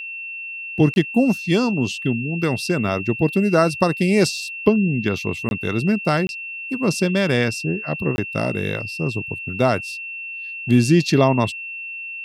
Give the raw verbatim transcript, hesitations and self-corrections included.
porque confiamos que o mundo é um cenário de oportunidades para quem expande as suas fronteiras mentais e você merece aproveitar essas oportunidades. Visite lá o nosso